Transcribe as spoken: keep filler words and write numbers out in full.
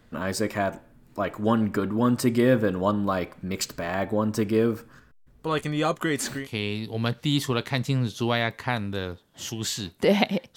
And Isaac had like one good one to give and one like mixed bag one to give. But like in the upgrade screen. Okay, 我们第一除了看清楚之外要看的舒适。对。